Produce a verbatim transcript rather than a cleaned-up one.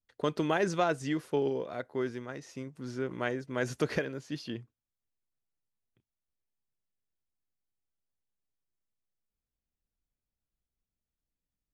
Quanto mais vazio for a coisa e mais simples, mais, mais eu tô querendo assistir.